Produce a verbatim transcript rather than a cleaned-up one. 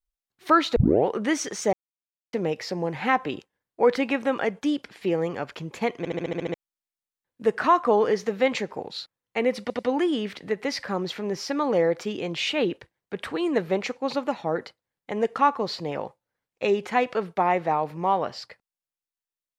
First of all, this says to make someone happy, or to give them a deep feeling of contentment. The cockle is the ventricles, and it's b- believed that this comes from the similarity in shape between the ventricles of the heart and the cockle snail, a type of bivalve mollusk.